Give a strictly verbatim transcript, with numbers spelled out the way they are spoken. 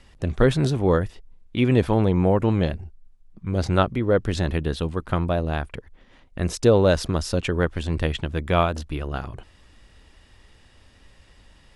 then persons of worth, even if only mortal men, must not be represented as overcome by laughter, and still less must such a representation of the gods be allowed.